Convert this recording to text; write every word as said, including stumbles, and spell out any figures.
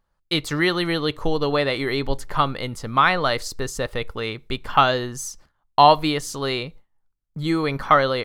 it's really, really cool the way that you're able to come into my life specifically, because obviously you and Carly